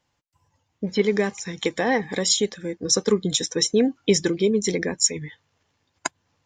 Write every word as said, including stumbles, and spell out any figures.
Делегация Китая рассчитывает на сотрудничество с ним и с другими делегациями.